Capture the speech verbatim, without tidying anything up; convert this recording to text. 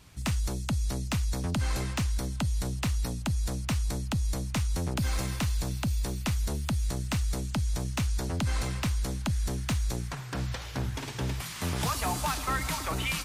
左脚画圈，右脚踢，